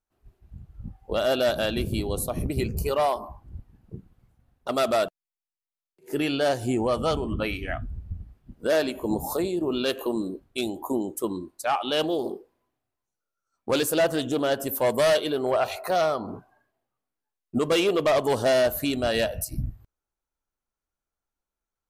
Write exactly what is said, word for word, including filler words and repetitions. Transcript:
وعلى آله وصحبه الكرام أما بعد ذكر الله وذروا البيع ذلكم خير لكم إن كنتم تعلمون ولصلاة الجمعة فضائل وأحكام نبين بعضها فيما يأتي